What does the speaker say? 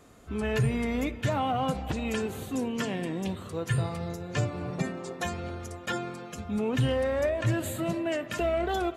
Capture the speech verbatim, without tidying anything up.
मेरी क्या थी उसमें खता, मुझे जिसने तड़प